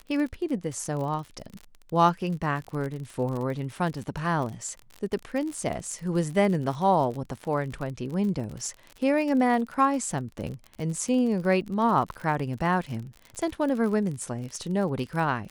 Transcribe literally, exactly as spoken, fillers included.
He repeated this so often, walking backward and forward in front of the palace, that the princess, who was then in the hall with the four and twenty windows, hearing a man cry something, and seeing a great mob crowding about him, sent one of her women slaves to know what he cried.